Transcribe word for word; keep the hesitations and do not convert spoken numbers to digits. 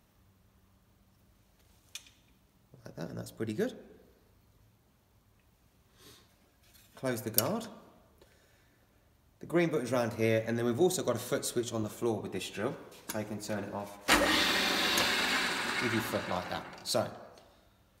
Like that, and that's pretty good. Close the guard. The green button's around here, and then we've also got a foot switch on the floor with this drill. So you can turn it off with your foot like that. So,